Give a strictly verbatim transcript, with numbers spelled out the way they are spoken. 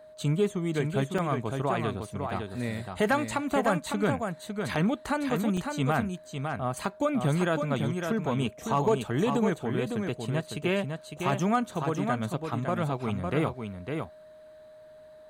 징계 수위를 징계 결정한 것으로 결정한 알려졌습니다. 네. 해당 참사관 측은, 측은 잘못한 것은 있지만, 있지만 어, 사건 경위라든가 유출 범위, 과거 전례 등을 고려했을 때 지나치게 과중한 처벌이라면서 반발을 하고 있는데요.